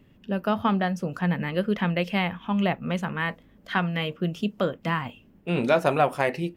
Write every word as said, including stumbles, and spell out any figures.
แล้วก็ความดันสูงขนาดนั้นก็คือทำได้แค่ห้องแลบไม่สามารถทำในพื้นที่เปิดได้อืมแล้วสำหรับใครที่